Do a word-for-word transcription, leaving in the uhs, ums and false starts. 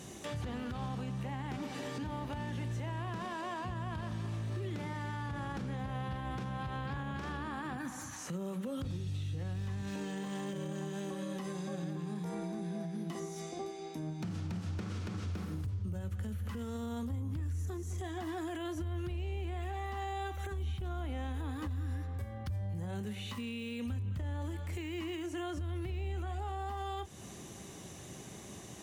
Це новий день, нове життя для нас. Свободний час. Бабка в променях сонця розуміє, про що я. На душі метелики зрозуміла.